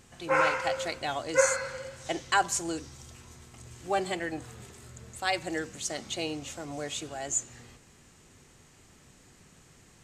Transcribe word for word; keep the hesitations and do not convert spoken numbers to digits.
My touch right now is an absolute one hundred, five hundred percent change from where she was.